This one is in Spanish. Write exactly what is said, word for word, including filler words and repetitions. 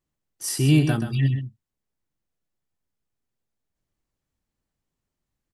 Sí, también.